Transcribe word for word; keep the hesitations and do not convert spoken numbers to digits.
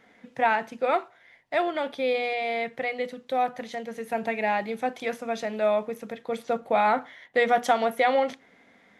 Pratico, è uno che prende tutto a trecentosessanta gradi. Infatti io sto facendo questo percorso qua, dove facciamo sia molto